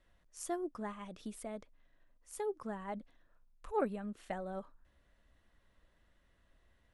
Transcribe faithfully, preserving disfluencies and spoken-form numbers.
"So glad," he said. "So glad. Poor young fellow."